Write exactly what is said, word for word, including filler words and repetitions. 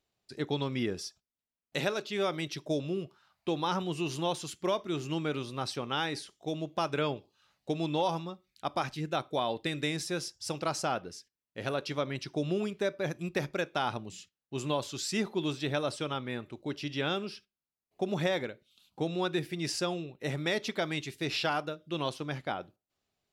economias. É relativamente comum tomarmos os nossos próprios números nacionais como padrão, como norma a partir da qual tendências são traçadas. É relativamente comum interpre- interpretarmos os nossos círculos de relacionamento cotidianos como regra, como uma definição hermeticamente fechada do nosso mercado.